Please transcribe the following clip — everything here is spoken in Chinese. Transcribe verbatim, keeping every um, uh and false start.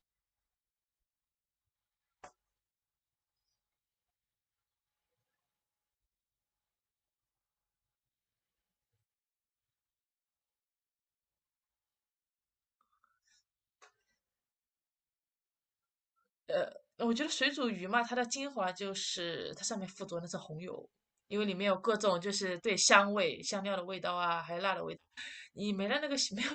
呃，我觉得水煮鱼嘛，它的精华就是它上面附着那层红油，因为里面有各种就是对香味、香料的味道啊，还有辣的味道。你没了那个没有